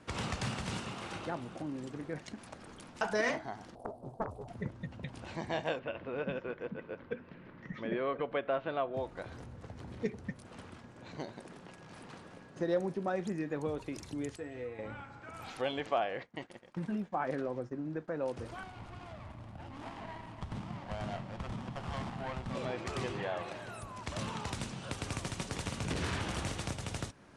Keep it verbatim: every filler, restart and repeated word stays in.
Ya mu Konya'da bir Hadi. Me dio copetazo en la boca. Sería mucho más difícil este juego si tuviese... Friendly Fire. Friendly Fire, loco, sería un de pelote. Bueno, esto es más difícil que el diablo.